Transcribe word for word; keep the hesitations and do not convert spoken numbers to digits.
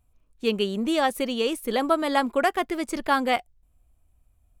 எங்க இந்தி ஆசிரியை சிலம்பம் எல்லாம் கூட கத்து வச்சிருக்காங்க.